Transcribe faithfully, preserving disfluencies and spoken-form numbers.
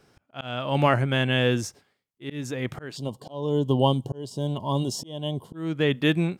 Uh, Omar Jimenez is a person of color, the one person on the C N N crew they didn't